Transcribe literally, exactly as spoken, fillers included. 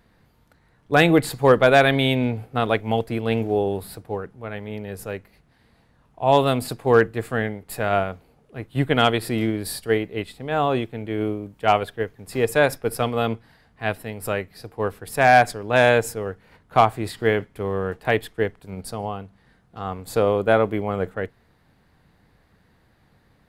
Language support, by that I mean not like multilingual support. What I mean is like all of them support different, uh, like you can obviously use straight H T M L, you can do JavaScript and C S S, but some of them have things like support for Sass or less or CoffeeScript or TypeScript and so on. Um, so that'll be one of the criteria.